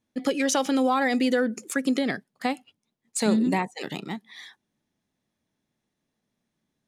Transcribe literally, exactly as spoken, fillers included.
put yourself in the water and be their freaking dinner. Okay. So mm-hmm. that's entertainment.